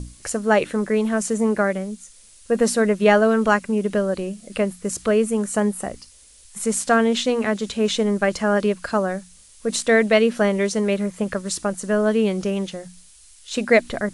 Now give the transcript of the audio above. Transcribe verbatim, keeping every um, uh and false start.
of light from greenhouses and gardens, with a sort of yellow and black mutability against this blazing sunset, this astonishing agitation and vitality of color, which stirred Betty Flanders and made her think of responsibility and danger. She gripped